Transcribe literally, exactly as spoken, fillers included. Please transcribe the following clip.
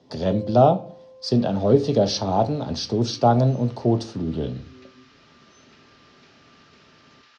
Grempler sind ein häufiger Schaden an Stoßstangen und Kotflügeln.